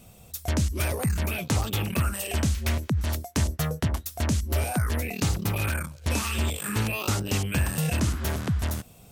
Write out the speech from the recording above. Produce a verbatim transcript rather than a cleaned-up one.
Where is my fucking money? Where is my fucking money, man?